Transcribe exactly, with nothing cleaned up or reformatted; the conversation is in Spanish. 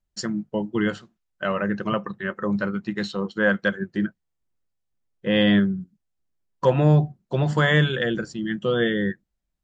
Es un poco curioso, ahora que tengo la oportunidad de preguntarte a ti que sos de, de Argentina. Eh, ¿cómo, cómo fue el, el recibimiento de,